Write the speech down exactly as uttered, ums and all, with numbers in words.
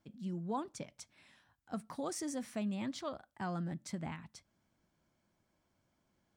You want it. Of course, there's a financial element to that.